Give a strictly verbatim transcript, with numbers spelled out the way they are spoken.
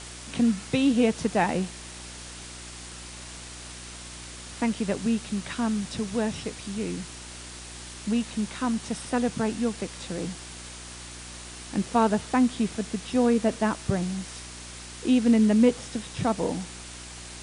can be here today. Thank you that we can come to worship you. We can come to celebrate your victory. And Father, thank you for the joy that that brings, even in the midst of trouble.